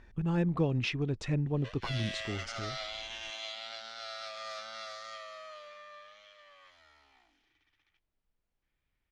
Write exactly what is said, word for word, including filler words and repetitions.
When I am gone, she will attend one of the convent schools here.